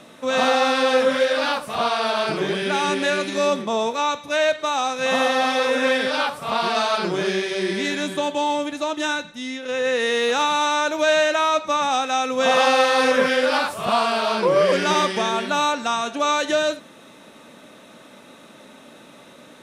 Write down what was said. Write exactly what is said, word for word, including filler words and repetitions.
Ah oui, la Faloué. La mer de Gomorrhe a préparé. Ah oui, la Faloué. Ils sont bons, ils ont bien tiré. Alloué, la balle, alloué. Ah oui, la Faloué. La balle, la joyeuse.